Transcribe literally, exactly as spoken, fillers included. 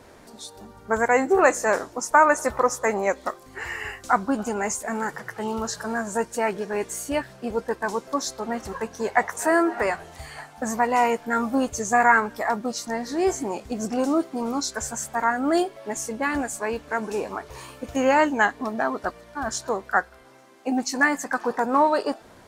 Что? Возродилась, усталости просто нету. Обыденность, она как-то немножко нас затягивает всех. И вот это вот то, что, знаете, вот такие акценты позволяет нам выйти за рамки обычной жизни и взглянуть немножко со стороны на себя и на свои проблемы. И ты реально, ну да, вот так, а что, как? И начинается какой-то новый этап.